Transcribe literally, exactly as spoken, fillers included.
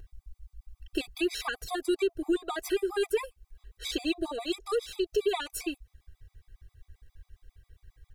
কেকের স্বাদটা যদি ভুল বাছাই হয়ে যায় সেই ভয়ে তো সিটিয়ে আছি।